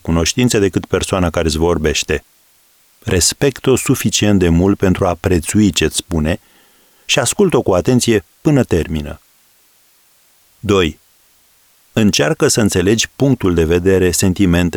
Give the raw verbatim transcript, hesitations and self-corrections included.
cunoștințe decât persoana care îți vorbește. Respectă-o suficient de mult pentru a prețui ce-ți spune și ascultă-o cu atenție până termină. doi. Încearcă să înțelegi punctul de vedere, sentimentele